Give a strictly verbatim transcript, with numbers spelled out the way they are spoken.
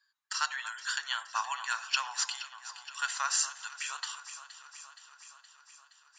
Traduit de l'ukrainien par Olga Jaworski. Préface de Piotr